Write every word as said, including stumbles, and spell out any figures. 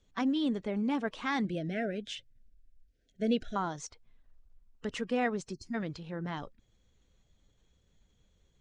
I mean that there never can be a marriage." Then he paused, but Tregear was determined to hear him out.